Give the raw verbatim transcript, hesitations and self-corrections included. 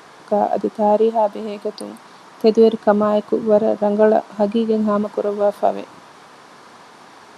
ގައި އަދި ތާރީޚާ ބެހޭގޮތުން ތެދުއެރި ކަމާއެކު ވަރަށް ރަނގަޅަ ހަގީގެން ހާމަކުރައްވައިފައި ވެ